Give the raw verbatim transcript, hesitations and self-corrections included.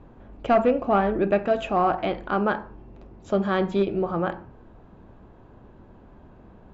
Kevin Kwan, Rebecca Chua, and Ahmad Sonhaji Mohamad.